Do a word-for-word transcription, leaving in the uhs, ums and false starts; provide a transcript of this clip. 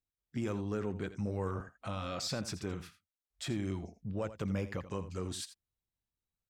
be a little bit more uh, sensitive to what the makeup of those